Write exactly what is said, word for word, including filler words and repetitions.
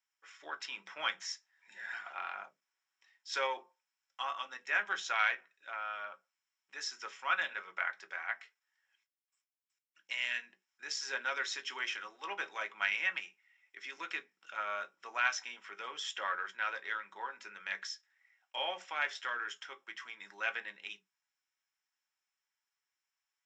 fourteen points. Yeah. Uh, so on, on the Denver side, uh, this is the front end of a back-to-back. And this is another situation a little bit like Miami. If you look at uh, the last game for those starters, now that Aaron Gordon's in the mix, all five starters took between eleven and eight